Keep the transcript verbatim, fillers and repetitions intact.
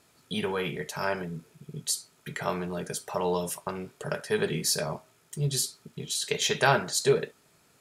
eat away at your time, and you just become in like this puddle of unproductivity. So you just you just get shit done. Just do it.